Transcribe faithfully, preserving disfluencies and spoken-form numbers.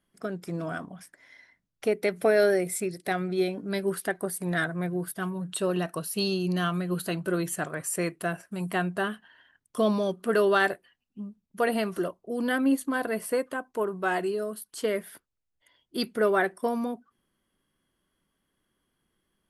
Continuamos. ¿Qué te puedo decir también? Me gusta cocinar, me gusta mucho la cocina, me gusta improvisar recetas, me encanta como probar, mm, por ejemplo, una misma receta por varios chefs y probar cómo